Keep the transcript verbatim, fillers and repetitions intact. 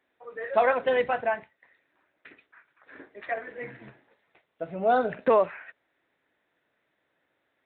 Cabra, você veio pra trás. Eu quero ver aqui. Tá filmando? Tô.